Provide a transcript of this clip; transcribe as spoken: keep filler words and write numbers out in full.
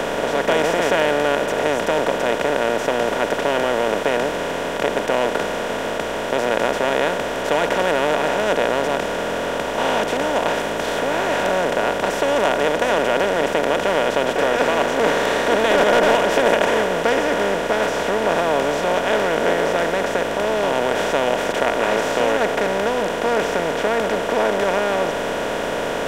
It's like basically saying that his dog got taken and someone had to climb over on the bin, get the dog, wasn't it? That's right, yeah? So I come in and I heard it and I was like, oh, do you know what? I swear I heard that. I saw that the other day, Andre. I didn't really think much of it, so I just drove past. Good neighbourhood watching it. Basically burst through my house. I saw everything. It's like makes it, oh, we're so off the track now. This story. Like a non-person trying to climb your house.